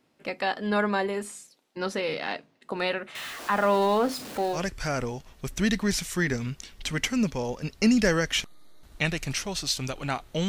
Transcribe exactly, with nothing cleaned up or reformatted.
Que acá normal es, no sé, a- comer arroz, po... Robotic paddle with three degrees of freedom to return the ball in any direction. And a control system that would not only